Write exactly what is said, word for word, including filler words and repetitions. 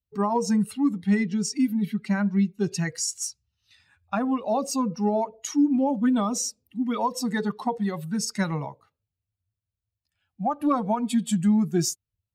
browsing through the pages, even if you can't read the texts. I will also draw two more winners who will also get a copy of this catalog. What do I want you to do this